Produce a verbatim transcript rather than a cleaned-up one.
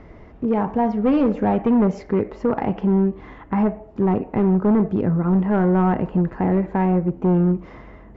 Yeah, plus Ray is writing the script, so I can, I have like, I'm gonna be around her a lot, I can clarify everything.